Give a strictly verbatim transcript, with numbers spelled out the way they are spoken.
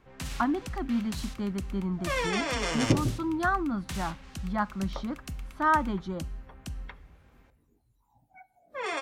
Amerika Birleşik Devletleri'ndeki nüfusun yalnızca yaklaşık sadece